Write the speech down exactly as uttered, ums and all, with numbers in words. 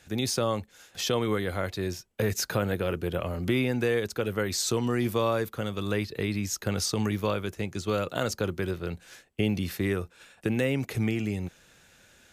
The new song, Show Me Where Your Heart Is, it's kind of got a bit of R and B in there. It's got a very summery vibe, kind of a late eighties kind of summery vibe, I think, as well. And it's got a bit of an indie feel. The name Chameleon,